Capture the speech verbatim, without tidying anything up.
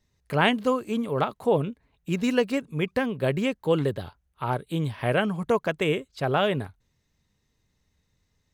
Client ᱫᱚ ᱤᱧ ᱚᱲᱟᱜ ᱠᱷᱚᱱ ᱤᱫᱤ ᱞᱟᱹᱜᱤᱫ ᱢᱤᱫᱴᱟᱝ ᱜᱟᱹᱰᱤᱭ ᱠᱳᱞ ᱞᱮᱫᱟ ᱟᱨ ᱤᱧ ᱦᱚᱭᱨᱟᱱ ᱦᱚᱴᱚ ᱠᱟᱛᱮᱭ ᱪᱟᱞᱟᱣ ᱮᱱᱟ ᱾